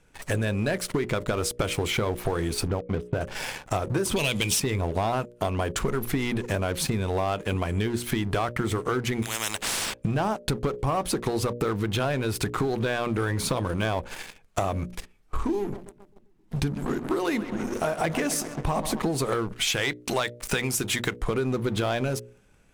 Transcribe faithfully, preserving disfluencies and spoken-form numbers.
And then next week, I've got a special show for you, so don't miss that. Uh, this one I've been seeing a lot on my Twitter feed, and I've seen it a lot in my news feed. Doctors are urging women not to put popsicles up their vaginas to cool down during summer. Now, um, who did really, I, I guess popsicles are shaped like things that you could put in the vaginas.